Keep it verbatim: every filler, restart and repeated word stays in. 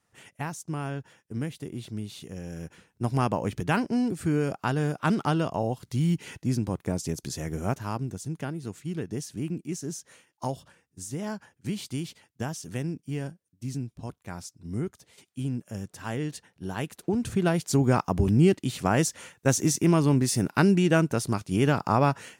Erstmal möchte ich mich äh, nochmal bei euch bedanken, für alle, an alle auch, die diesen Podcast jetzt bisher gehört haben. Das sind gar nicht so viele. Deswegen ist es auch sehr wichtig, dass, wenn ihr diesen Podcast mögt, ihn äh, teilt, liked und vielleicht sogar abonniert. Ich weiß, das ist immer so ein bisschen anbiedernd, das macht jeder, aber